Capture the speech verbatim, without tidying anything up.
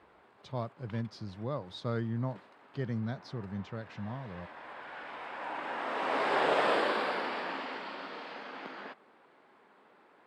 type events as well. So you're not getting that sort of interaction either.